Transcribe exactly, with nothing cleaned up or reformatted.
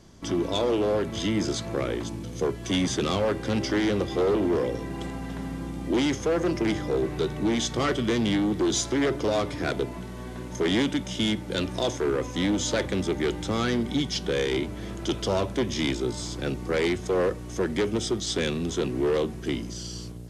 To our Lord Jesus Christ, for peace in our country and the whole world. We fervently hope that we started in you this three o'clock habit for you to keep and offer a few seconds of your time each day to talk to Jesus and pray for forgiveness of sins and world peace.